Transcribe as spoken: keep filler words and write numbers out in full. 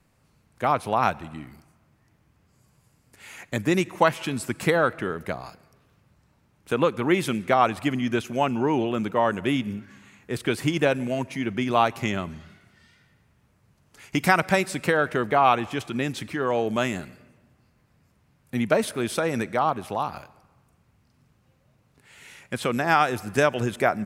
God's lied to you. And then he questions the character of God. He said, look, the reason God has given you this one rule in the Garden of Eden is because he doesn't want you to be like him. He kind of paints the character of God as just an insecure old man. And he basically is saying that God has lied. And so now, as the devil has gotten